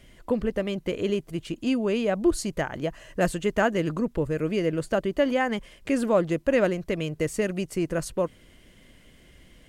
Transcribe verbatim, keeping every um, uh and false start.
completamente elettrici E-Way a Bus Italia, la società del gruppo Ferrovie dello Stato italiane che svolge prevalentemente servizi di trasporto